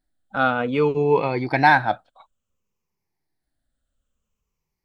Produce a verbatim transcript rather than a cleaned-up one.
เอ่ออยู่เอ่อยูกันดาครับ